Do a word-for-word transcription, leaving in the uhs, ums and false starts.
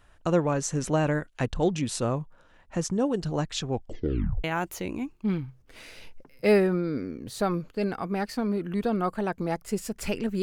Otherwise, his latter, I told you so, has no intellectual ting, ikke? Hmm. Øhm, som den opmærksomme lytter nok har lagt mærke til, så taler vi